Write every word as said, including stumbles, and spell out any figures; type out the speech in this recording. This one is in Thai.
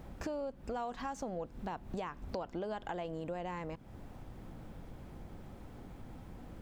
คือเราถ้าสมมติแบบอยากตรวจเลือดอะไรอย่างนี้ด้วยได้ไหม